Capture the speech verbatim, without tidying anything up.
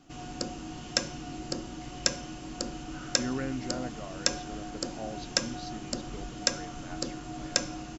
Birenjanagar is one of Nepal's few cities built under a master plan.